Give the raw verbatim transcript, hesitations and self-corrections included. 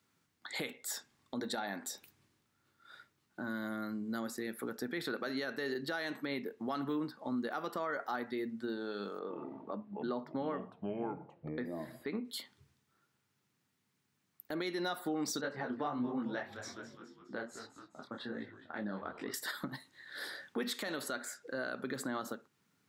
hit on the Giant. And now I see I forgot to take a picture of that. But yeah, the Giant made one wound on the Avatar. I did uh, a lot more, lot more. I yeah. think. I made enough wounds so that he had one wound left. That's as much as I, I know, at least. Which kind of sucks, uh, because now I was like,